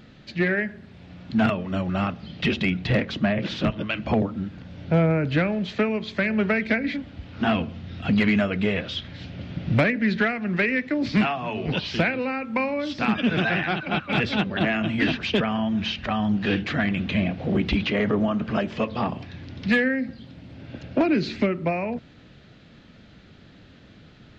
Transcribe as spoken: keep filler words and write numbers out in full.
Jerry? No, no, not just eat Tex-Mex, something important. Uh, Jones Phillips family vacation? No. I'll give you another guess. Babies driving vehicles? No. Satellite boys? Stop that. Listen, we're down here for strong, strong, good training camp where we teach everyone to play football. Jerry, what is football?